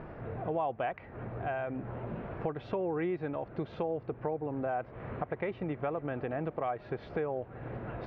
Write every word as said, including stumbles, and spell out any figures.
a while back, um, for the sole reason of to solve the problem that application development in enterprise is still